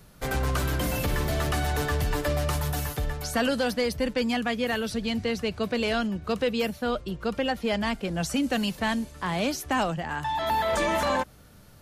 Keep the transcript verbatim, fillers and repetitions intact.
Saludos de Esther Peñalver a los oyentes de COPE León, COPE Bierzo y COPE Laciana que nos sintonizan a esta hora.